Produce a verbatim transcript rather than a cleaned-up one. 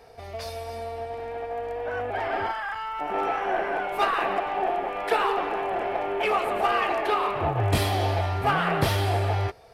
Fine cop! He was a fine cop! Fine!